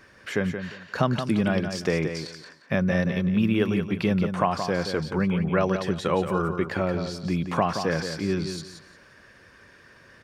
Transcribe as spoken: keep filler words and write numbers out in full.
come to the United States and then immediately begin the process of bringing relatives over because the process is